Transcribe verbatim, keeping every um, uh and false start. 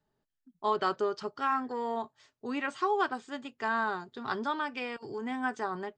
어 나도 저가한 거 오히려 사고 받았으니까 좀 안전하게 운행하지 않을